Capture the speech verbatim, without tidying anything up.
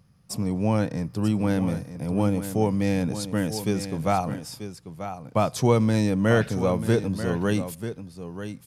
One in three women and one in four men experience physical violence. About twelve million Americans are victims of rape.